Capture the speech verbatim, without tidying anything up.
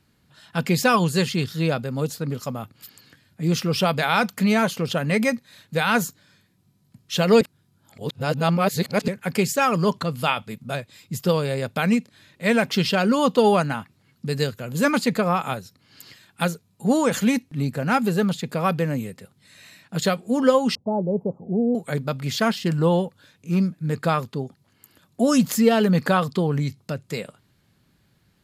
הקיסר הוא זה שהכריע במועצת המלחמה. היו שלושה בעד, קנייה, שלושה נגד, ואז שאלו, הקיסר לא קבע בהיסטוריה היפנית, אלא כששאלו אותו הוא ענה בדרך כלל, וזה מה שקרה אז. אז הוא החליט להיכנע, וזה מה שקרה בין היתר. עכשיו, הוא לא הושפע, להפך, הוא, בפגישה שלו עם מקארתור, הוא הציע למקארתור להתפטר.